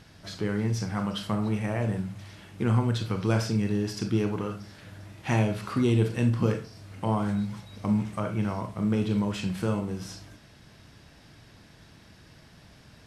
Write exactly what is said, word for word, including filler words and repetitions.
experience and how much fun we had, and you know how much of a blessing it is to be able to have creative input on a, a, you know a major motion film is